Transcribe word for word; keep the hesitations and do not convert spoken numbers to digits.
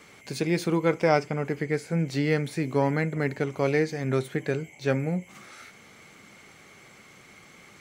तो चलिए शुरू करते हैं आज का notification. GMC government medical college and hospital Jammu